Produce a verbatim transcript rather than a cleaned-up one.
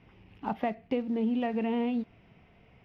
Affective नहीं लग रहे हैं।